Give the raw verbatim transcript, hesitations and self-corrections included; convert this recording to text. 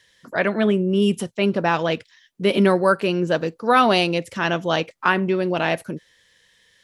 I don't really need to think about like the inner workings of it growing. It's kind of like, I'm doing what I have control